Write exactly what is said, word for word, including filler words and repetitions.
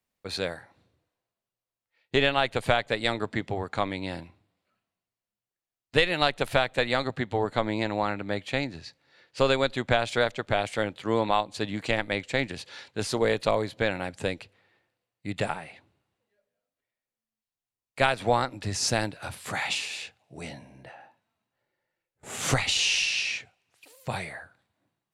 was there. He didn't like the fact that younger people were coming in. They didn't like the fact that younger people were coming in and wanted to make changes. So they went through pastor after pastor and threw them out and said, you can't make changes. This is the way it's always been. And I think, you die. God's wanting to send a fresh wind. Fresh fire.